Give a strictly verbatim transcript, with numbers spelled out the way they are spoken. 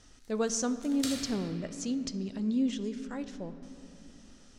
There was something in the tone that seemed to me unusually frightful.